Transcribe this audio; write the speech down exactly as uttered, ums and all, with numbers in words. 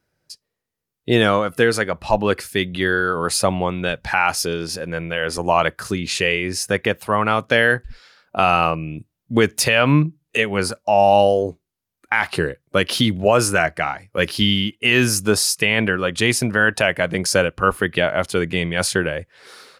you know, if there's like a public figure or someone that passes and then there's a lot of cliches that get thrown out there. Um, with Tim, it was all accurate. Like he was that guy. Like he is the standard. Like Jason Varitek, I think, said it perfect after the game yesterday.